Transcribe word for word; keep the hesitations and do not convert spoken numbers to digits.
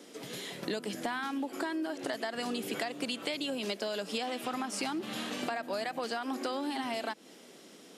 Lo que están buscando es tratar de unificar criterios y metodologías de formación para poder apoyarnos todos en las herramientas